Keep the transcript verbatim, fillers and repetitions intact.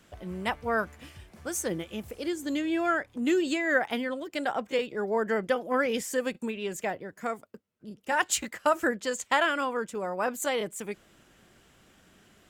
Network. Listen, if it is the new year, new year and you're looking to update your wardrobe, don't worry. Civic Media's got your cover, got you covered. Just head on over to our website at civic